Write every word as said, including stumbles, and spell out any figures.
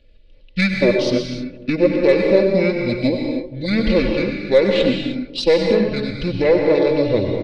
ঠিক আছে, এবার টাইফয়েডের মতো মুয়ে থাইকে প্রায়শই সান্ডার বিরুদ্ধে বার লাগানো হয়।